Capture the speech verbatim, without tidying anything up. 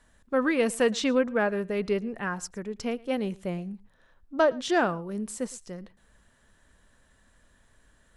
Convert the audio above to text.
Maria said she would rather they didn't ask her to take anything, but Joe insisted.